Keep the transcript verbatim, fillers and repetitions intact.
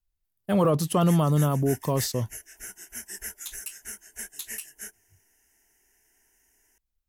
E nwere ọtụtụ anụmanụ na-agba oke ọsọ.